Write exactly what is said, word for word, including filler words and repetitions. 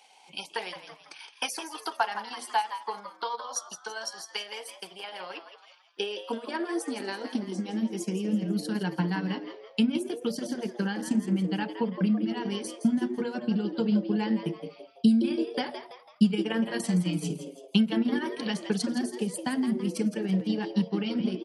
este evento. Es un gusto para mí estar con todos y todas ustedes el día de hoy. Eh, como ya lo han señalado quienes me han antecedido en el uso de la palabra, en este proceso electoral se implementará por primera vez una prueba piloto vinculante, inédita y de gran trascendencia, encaminada a que las personas que están en prisión preventiva y por ende